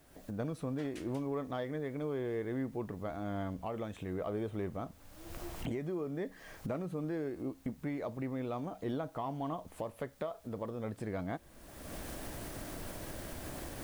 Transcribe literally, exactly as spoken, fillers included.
தனுஷ் வந்து இவங்க கூட நான் ஏற்கனவே ஏற்கனவே ரிவ்யூ போட்டிருப்பேன், ஆடியோ லான்ச் ரிவ்யூ, அதே சொல்லியிருப்பேன். எது வந்து தனுஷ் வந்து இப்படி அப்படி இப்படி இல்லாமல் எல்லாம் காமனாக பர்ஃபெக்டாக இந்த படத்தை நடிச்சிருக்காங்க.